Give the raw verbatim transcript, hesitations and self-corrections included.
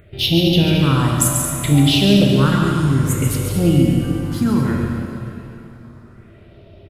Change our lives to ensure the water we use is clean, pure,